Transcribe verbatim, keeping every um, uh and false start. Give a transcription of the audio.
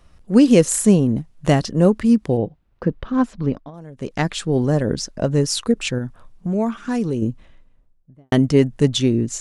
We have seen that no people could possibly honor the actual letters of the Scripture more highly than did the Jews.